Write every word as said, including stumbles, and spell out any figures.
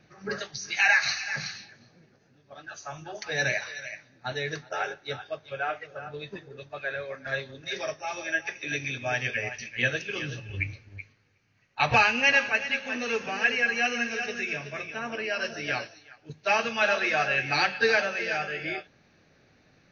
പിടിച്ച മുസ്ലിയാരാ പറഞ്ഞ സംഭവം വേറെയാ. അതെടുത്താൽ എപ്പോ തൊലാഖ് സംഭവിച്ച് കുടുംബകലഹം ഉണ്ടായി ഒന്നീ ഭർത്താവ് കിണറ്റില്ലെങ്കിൽ ഭാര്യ കയറ്റി ഏതെങ്കിലും ഒന്ന് സംഭവിക്കും. അപ്പൊ അങ്ങനെ പറ്റിക്കുന്നത് ഭാര്യ അറിയാതെ നിങ്ങൾക്ക് ചെയ്യാം, ഭർത്താവ് അറിയാതെ ചെയ്യാം, ഉസ്താദുമാരറിയാതെ, നാട്ടുകാരറിയാതെ,